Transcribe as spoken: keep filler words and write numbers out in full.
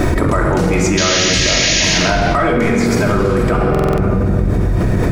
compartable V C Rs and stuff. And that part of me has just never really done it.